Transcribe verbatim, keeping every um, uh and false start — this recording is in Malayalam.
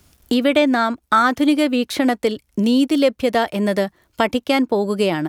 ഇവിടെ നാം ആധുനിക വീക്ഷണത്തിൽ നീതിലഭ്യത എന്നത് പഠിക്കാൻ പോകുകയാണ്.